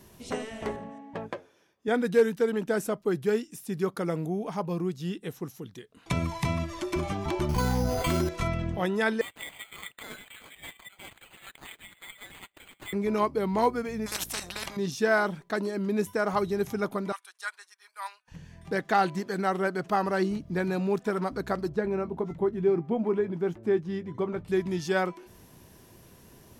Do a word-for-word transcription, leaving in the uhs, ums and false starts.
yanda jeeri tari ta sappo e joyi studio Kalangu habaruji e fulfulde on nyalle nginoɓe mawɓe ɓe Niger kañum e ministére hawjene filla ko darto jandeji ɗin ɗon ɓe kaldiɓe narreɓe pamrayi nden e murtere mabɓe kamɓe jangguinoɓe koɓe koƴi lewru bombo le université ji ɗi gomnati leydi Niger